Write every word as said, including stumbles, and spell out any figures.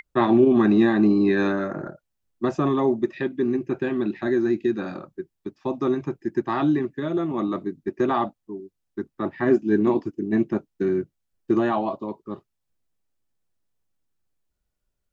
عموما يعني آه، مثلا لو بتحب ان انت تعمل حاجة زي كده، بت- بتفضل انت تت- تتعلم فعلا، ولا بت- بتلعب وتنحاز لنقطة ان انت ت- تضيع وقت اكتر؟